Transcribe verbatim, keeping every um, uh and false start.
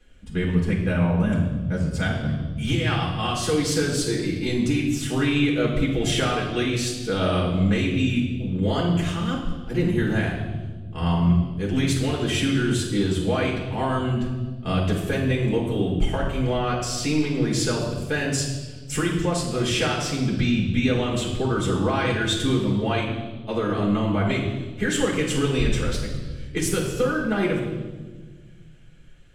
to be able to take that all in as it's happening. Yeah, uh, so he says, indeed, three uh, people shot at least, uh, maybe one cop? I didn't hear that. Um, at least one of the shooters is white, armed, uh, defending local parking lots, seemingly self-defense. Three plus of those shots seem to be B L M supporters or rioters, two of them white, other unknown by me. Here's where it gets really interesting. It's the third night of